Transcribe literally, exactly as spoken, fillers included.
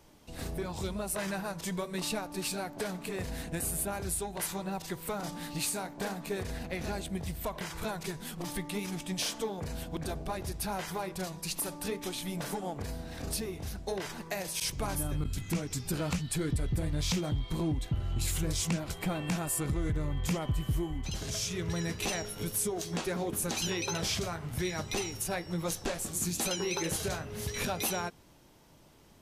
Wer auch immer seine Hand über mich hat, ich sag danke. Es ist alles sowas von abgefahren, ich sag danke. Ey, reich mir die fucking Pranke und wir gehen durch den Sturm und arbeitet hart weiter und ich zerdreht euch wie ein Wurm. T O S Spaß. Mein Name bedeutet Drachentöter deiner Schlangenbrut. Ich flash nach Cannes, hasse Röder und drop die Wut. Schier meine Cap bezogen mit der Haut zertretener Schlangen. W A B, zeig mir was Besseres, ich zerlege es dann. Kratzer